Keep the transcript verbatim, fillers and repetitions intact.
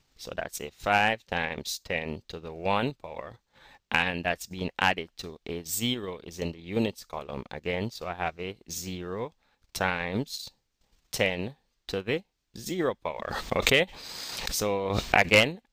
So that's a five times ten to the one power, and that's being added to a zero is in the units column again. So I have a zero times ten to the zero power. Okay, so again,